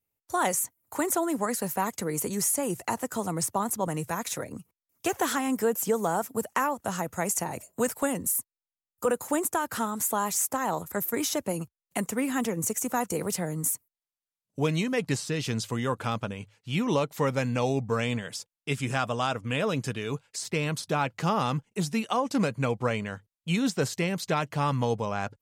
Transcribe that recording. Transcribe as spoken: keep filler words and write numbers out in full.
Plus, Quince only works with factories that use safe, ethical, and responsible manufacturing. Get the high-end goods you'll love without the high price tag with Quince. Go to quince.com slash style for free shipping and three sixty-five day returns. When you make decisions for your company, you look for the no-brainers. If you have a lot of mailing to do, stamps dot com is the ultimate no-brainer. Use the stamps dot com mobile app